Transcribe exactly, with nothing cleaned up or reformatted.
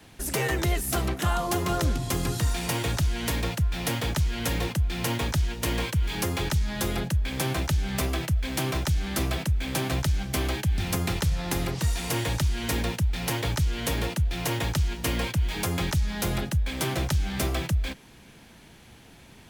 Özgürmesin kalbim.